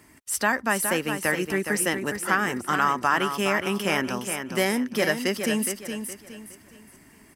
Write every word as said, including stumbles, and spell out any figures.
Start by Start saving by thirty-three percent with Prime on all body care and candles. Then get a fifteen